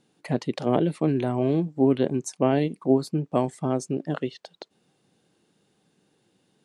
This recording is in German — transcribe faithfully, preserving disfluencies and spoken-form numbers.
Die Kathedrale von Laon wurde in zwei großen Bauphasen errichtet.